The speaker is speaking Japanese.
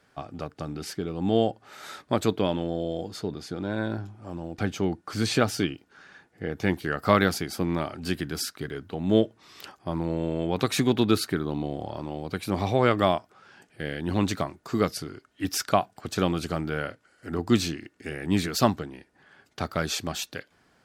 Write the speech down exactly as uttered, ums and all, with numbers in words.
だったんですけれども、まあ、ちょっとあのそうですよね、あの体調を崩しやすい、えー、天気が変わりやすいそんな時期ですけれども、あの私事ですけれども、あの私の母親が、えー、日本時間くがついつかこちらの時間でろくじにじゅうさんぷんに他界しまして、